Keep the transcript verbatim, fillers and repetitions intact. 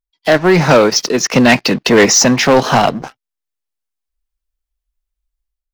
Every host is connected to a central hub.